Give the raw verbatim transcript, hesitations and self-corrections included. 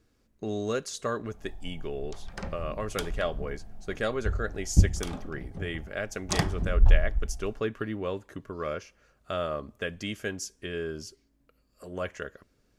Let's start with the Eagles. Uh, or sorry, the Cowboys. So the Cowboys are currently six and three. They've had some games without Dak, but still played pretty well with Cooper Rush. Um, that defense is electric.